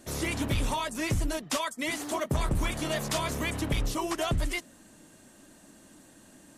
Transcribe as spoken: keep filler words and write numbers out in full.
Shit, you be heartless in the darkness, torn apart quick, you left scars ripped, you be chewed up and this